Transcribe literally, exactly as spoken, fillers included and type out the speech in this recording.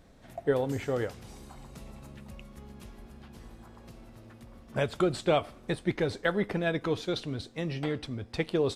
Here, let me show you. That's good stuff. It's because every Kinetico system is engineered to meticulous